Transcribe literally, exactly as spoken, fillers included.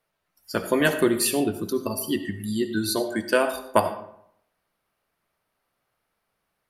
Sa première collection de photographies est publiée deux ans plus tard par '.